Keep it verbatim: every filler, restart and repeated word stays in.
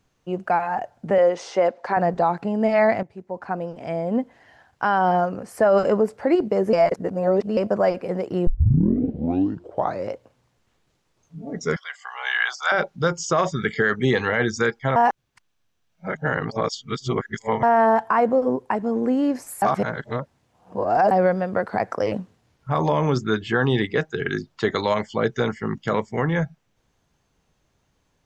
you've got the ship kind of docking there and people coming in. Um, so it was pretty busy at the New Year's, but like in the evening, really quiet. I'm not exactly familiar. Is that that's south of the Caribbean, right? Is that kind of? Uh, I can't remember. Let's, let's do like a uh, I be, I believe so. Oh, what I remember correctly. How long was the journey to get there? Did you take a long flight then from California?